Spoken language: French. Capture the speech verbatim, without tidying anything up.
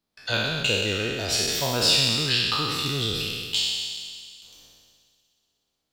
Adhérer à cette formation logico-philosophique.